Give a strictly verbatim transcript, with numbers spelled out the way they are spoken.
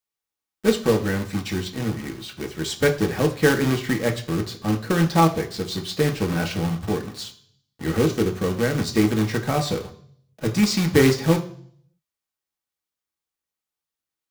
This program features interviews with respected healthcare industry experts on current topics of substantial national importance. Your host for the program is David Introcaso, a D C-based health